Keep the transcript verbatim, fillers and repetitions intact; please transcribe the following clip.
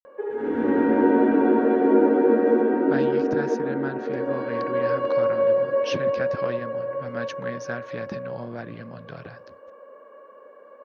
و این یک تاثیر منفی واقعی روی همکارانمان، شرکت‌هایمان و مجموعه ظرفیت نوآوریمان دارد.